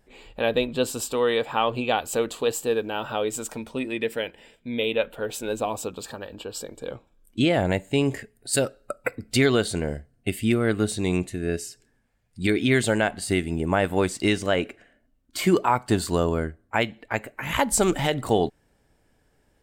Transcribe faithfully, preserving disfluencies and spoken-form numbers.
And I think just the story of how he got so twisted and now how he's this completely different made up person is also just kind of interesting too. Yeah. And I think so, dear listener, if you are listening to this, your ears are not deceiving you. My voice is like two octaves lower. I, I, I had some head cold.